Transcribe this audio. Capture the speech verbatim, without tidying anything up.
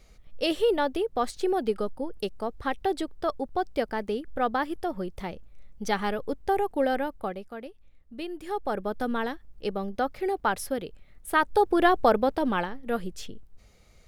ଏହି ନଦୀ ପଶ୍ଚିମ ଦିଗକୁ ଏକ ଫାଟଯୁକ୍ତ ଉପତ୍ୟକା ଦେଇ ପ୍ରବାହିତ ହୋଇଥାଏ, ଯାହାର ଉତ୍ତର କୂଳର କଡ଼େ କଡ଼େ ବିନ୍ଧ୍ୟ ପର୍ବତମାଳା ଏବଂ ଦକ୍ଷିଣ ପାର୍ଶ୍ୱରେ ସାତପୁରା ପର୍ବତମାଳା ରହିଛି ।